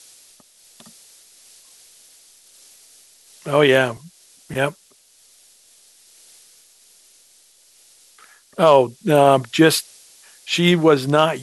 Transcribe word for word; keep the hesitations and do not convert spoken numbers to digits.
Oh, yeah. Yep. Oh, um, just she was not